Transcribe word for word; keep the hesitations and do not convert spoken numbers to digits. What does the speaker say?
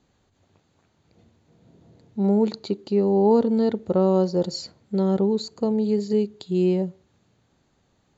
мультики уорнер бразерс на русском языке